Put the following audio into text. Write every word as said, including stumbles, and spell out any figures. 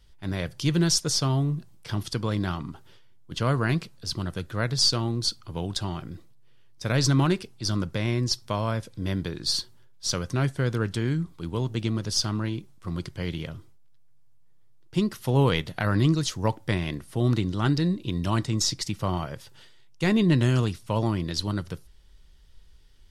and they have given us the song Comfortably Numb, which I rank as one of the greatest songs of all time. Today's mnemonic is on the band's five members, so with no further ado, we will begin with a summary from Wikipedia. Pink Floyd are an English rock band formed in London in nineteen sixty-five, gaining an early following as one of the